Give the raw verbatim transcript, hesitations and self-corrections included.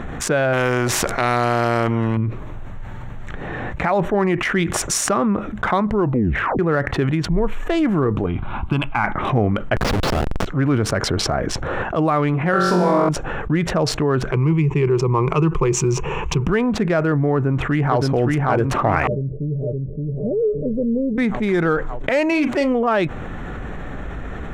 says, um, California treats some comparable regular activities more favorably than at-home exercise, religious exercise, allowing hair salons, retail stores, and movie theaters, among other places, to bring together more than three households three at a time. Is the movie theater anything like